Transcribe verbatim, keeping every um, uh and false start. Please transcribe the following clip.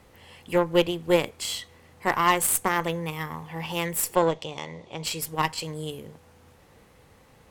Your witty witch, her eyes smiling now, her hands full again, and she's watching you.